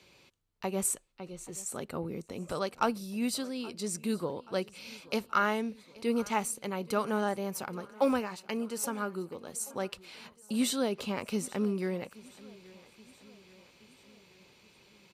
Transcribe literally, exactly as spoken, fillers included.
I guess I guess this is like a weird thing, but like I'll usually just Google. Like if I'm doing a test and I don't know that answer, I'm like, oh my gosh, I need to somehow Google this. Like usually I can't because I mean you're in it.